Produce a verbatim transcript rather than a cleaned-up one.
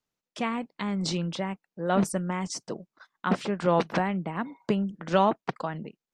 Cat and Jean-Jacques lost the match though, after Rob Van Dam pinned Rob Conway.